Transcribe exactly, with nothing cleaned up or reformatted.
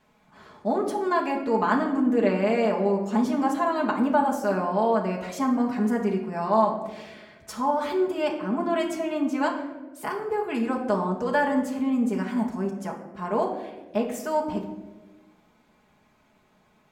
엄청나게 또 많은 분들의 어, 관심과 사랑을 많이 받았어요. 네, 다시 한번 감사드리고요. 저 한디의 아무 노래 챌린지와 쌍벽을 이뤘던 또 다른 챌린지가 하나 더 있죠. 바로 엑소 백